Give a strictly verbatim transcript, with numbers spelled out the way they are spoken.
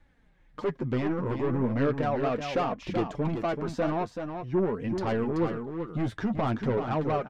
Click the banner or go to America Out Loud Shop to get twenty-five percent off your entire order. Use coupon code OUTLOUD